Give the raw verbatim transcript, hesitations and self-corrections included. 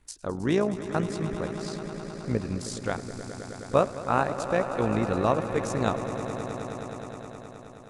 A real handsome place, Middenstraat, but I expect you'll need a lot of fixing up.